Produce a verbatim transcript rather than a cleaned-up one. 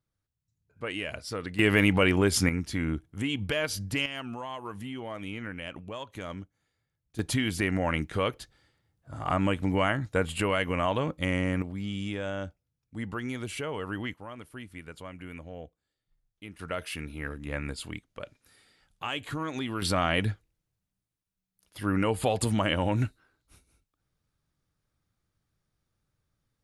But yeah, so to give anybody listening to the best damn raw review on the internet, welcome to Tuesday Morning Cooked. Uh, I'm Mike McGuire. That's Joe Aguinaldo, and we uh, we bring you the show every week. We're on the free feed. That's why I'm doing the whole introduction here again this week. But I currently reside, through no fault of my own,